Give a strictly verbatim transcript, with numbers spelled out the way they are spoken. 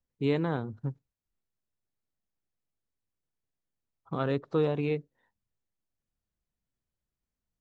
ये ना। और एक तो यार ये